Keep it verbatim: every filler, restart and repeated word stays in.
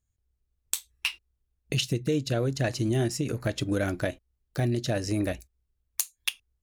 Ekiteeteeyi kyawe kya kinyaatsi okakigura nkahe kandi nekya zingahe?